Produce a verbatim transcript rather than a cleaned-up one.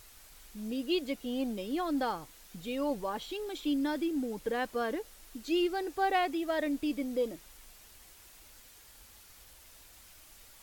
मिगी जकीन नेईं औंदा जे ओह् वाशिंग मशीना दी मोटरै पर जीवन भरै दी वारंटी दिंदे न।